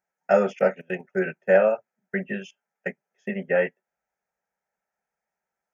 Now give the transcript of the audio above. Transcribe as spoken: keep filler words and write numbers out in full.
Other structures include a tower, bridges, a city gate,